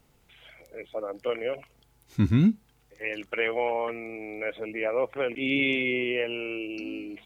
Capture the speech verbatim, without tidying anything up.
en San Antonio. Uh-huh. El pregón es el día doce y el